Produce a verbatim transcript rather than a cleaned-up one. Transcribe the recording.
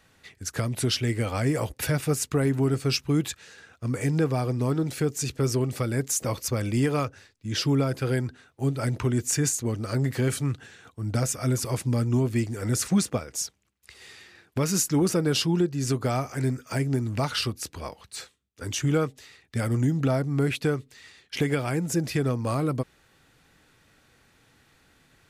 Es kam zur Schlägerei, auch Pfefferspray wurde versprüht. Am Ende waren neunundvierzig Personen verletzt, auch zwei Lehrer, die Schulleiterin und ein Polizist wurden angegriffen und das alles offenbar nur wegen eines Fußballs. Was ist los an der Schule, die sogar einen eigenen Wachschutz braucht? Ein Schüler, der anonym bleiben möchte. Schlägereien sind hier normal, aber